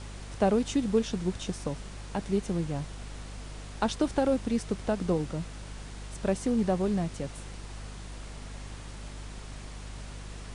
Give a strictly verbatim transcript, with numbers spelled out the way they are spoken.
Второй чуть больше двух часов, ответила я. А что второй приступ так долго? Спросил недовольный отец.